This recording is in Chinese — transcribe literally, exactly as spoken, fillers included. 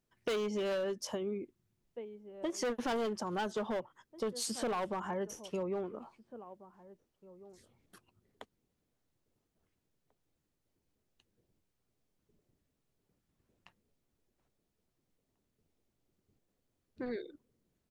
背一些成语，背一些。但其实发现长大之后，就吃吃老本还是挺有用的。吃吃老本还是挺有用的。嗯。